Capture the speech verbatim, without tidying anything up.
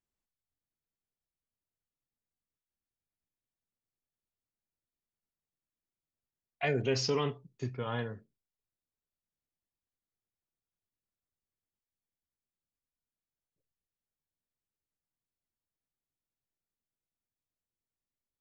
Evet, restoran tipi aynen.